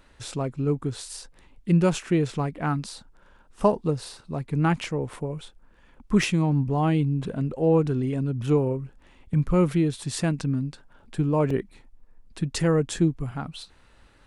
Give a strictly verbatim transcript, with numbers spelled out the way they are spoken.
like locusts, industrious like ants, thoughtless like a natural force, pushing on blind and orderly and absorbed, impervious to sentiment, to logic, to terror too perhaps.